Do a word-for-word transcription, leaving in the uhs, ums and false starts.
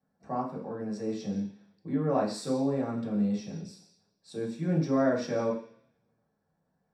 profit organization, we rely solely on donations. So if you enjoy our show,